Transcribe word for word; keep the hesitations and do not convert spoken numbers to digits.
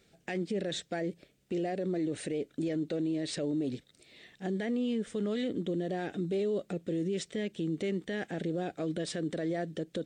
Àngel Raspall, Pilar Mallofré i Antònia Saumell. En Dani Fonoll donarà veu al periodista que intenta arribar al desentrellat de tot